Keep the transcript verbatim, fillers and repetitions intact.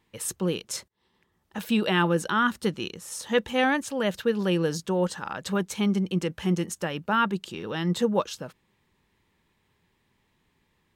split. A few hours after this, her parents left with Leela's daughter to attend an Independence Day barbecue and to watch the